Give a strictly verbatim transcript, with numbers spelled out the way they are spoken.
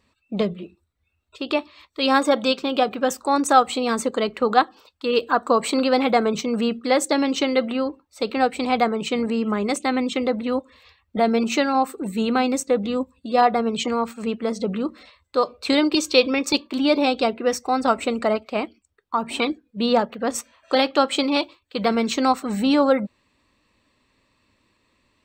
W. ठीक है, तो यहाँ से आप देख लें कि आपके पास कौन सा ऑप्शन यहाँ से करेक्ट होगा कि आपका ऑप्शन गिवन है dimension we plus dimension W, second option है dimension we minus dimension W, dimension of we minus W या dimension of we plus W. तो थ्योरम की स्टेटमेंट से क्लियर है कि आपके पास कौन सा ऑप्शन करेक्ट है। ऑप्शन बी आपके पास करेक्ट ऑप्शन है कि डायमेंशन ऑफ वी ओवर